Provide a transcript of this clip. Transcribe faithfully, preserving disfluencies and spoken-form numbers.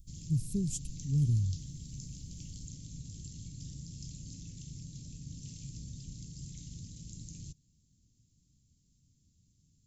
The First Wedding.